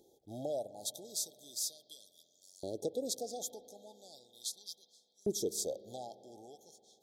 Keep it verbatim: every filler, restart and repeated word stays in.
мэр Москвы Сергей Собянин, который сказал, что коммунальные службы учатся на уроках